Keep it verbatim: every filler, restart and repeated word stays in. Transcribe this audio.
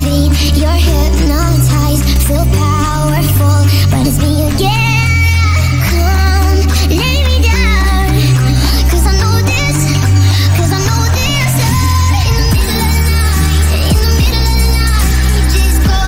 You're hypnotized, feel powerful, but it's me again. Come, lay me down, cause I know this, cause I know this. In the middle of the night, in the middle of the night, just go.